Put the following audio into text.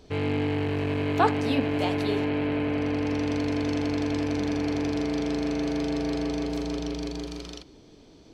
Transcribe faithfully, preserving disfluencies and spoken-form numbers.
Fuck you, Becky.